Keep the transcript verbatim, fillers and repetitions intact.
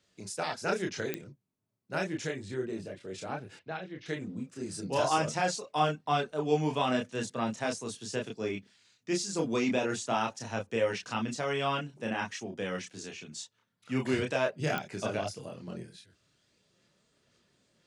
stocks. Not if you're trading them. Not if you're trading zero days expiration. Not if you're trading weeklies and well, Tesla. Well, on Tesla, on, on we'll move on at this, but on Tesla specifically, this is a way better stock to have bearish commentary on than actual bearish positions. You agree with that? Yeah, because okay. I lost a lot of money this year.